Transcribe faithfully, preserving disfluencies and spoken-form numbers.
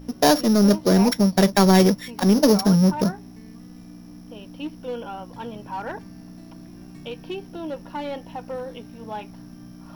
Estas en donde podemos montar caballo. A mí me gustan mucho. A teaspoon of onion powder. A teaspoon of cayenne pepper if you like